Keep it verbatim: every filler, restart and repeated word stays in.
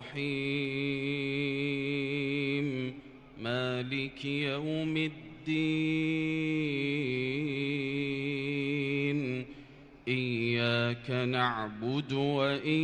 الرحيم مالك يوم الدين إياك نعبد وإياك